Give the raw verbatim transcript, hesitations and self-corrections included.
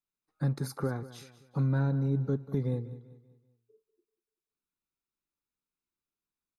And to scratch, a man need but begin.